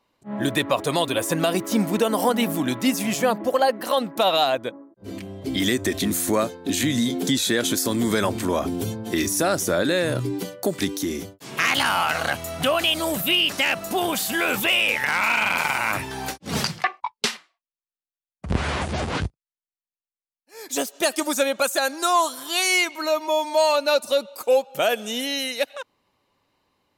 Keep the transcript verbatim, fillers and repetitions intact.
Le département de la Seine-Maritime vous donne rendez-vous le dix-huit juin pour la grande parade. Il était une fois Julie qui cherche son nouvel emploi. Et ça, ça a l'air compliqué. Alors, donnez-nous vite un pouce levé, là! J'espère que vous avez passé un horrible moment en notre compagnie.